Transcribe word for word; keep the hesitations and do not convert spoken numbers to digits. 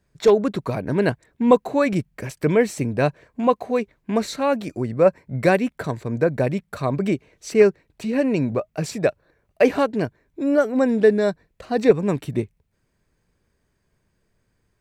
ꯑꯆꯧꯕ ꯗꯨꯀꯥꯟ ꯑꯃꯅ ꯃꯈꯣꯏꯒꯤ ꯀꯁꯇꯃꯔꯁꯤꯡꯗ ꯃꯈꯣꯏ ꯃꯁꯥꯒꯤ ꯑꯣꯏꯕ ꯒꯥꯔꯤ ꯈꯥꯝꯐꯝꯗ ꯒꯥꯔꯤ ꯈꯥꯝꯕꯒꯤ ꯁꯦꯜ ꯊꯤꯍꯟꯅꯤꯡꯕ ꯑꯁꯤꯗ ꯑꯩꯍꯥꯛꯅ ꯉꯛꯃꯟꯗꯅ ꯊꯥꯖꯕ ꯉꯝꯈꯤꯗꯦ ꯫